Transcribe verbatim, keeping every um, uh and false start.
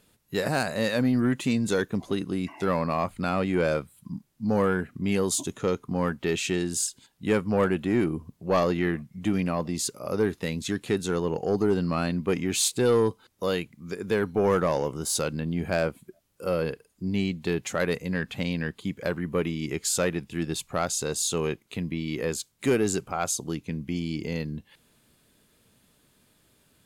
Yeah, I mean, routines are completely thrown off. Now you have more meals to cook, more dishes. You have more to do while you're doing all these other things. Your kids are a little older than mine, but you're still, like, they're bored all of a sudden, and you have a need to try to entertain or keep everybody excited through this process so it can be as good as it possibly can be in